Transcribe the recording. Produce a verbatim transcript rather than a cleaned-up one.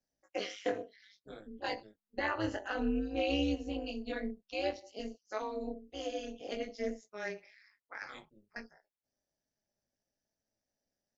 But that was amazing, and your gift is so big, and it just like, wow.